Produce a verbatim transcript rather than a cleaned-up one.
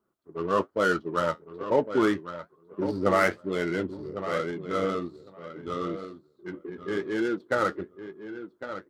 So there are players around. So hopefully, around. So this is an isolated incident, but it does, it does, it, it, it, it is kind of, it, it is kind of